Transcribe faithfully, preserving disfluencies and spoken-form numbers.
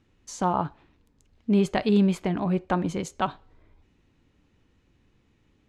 saa niistä ihmisten ohittamisista